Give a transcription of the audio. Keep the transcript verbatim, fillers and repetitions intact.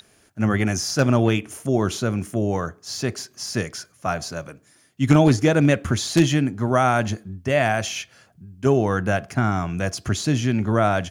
The number again is seven oh eight, four seven four, six six five seven. You can always get them at precision garage dash door dot com. That's precision garage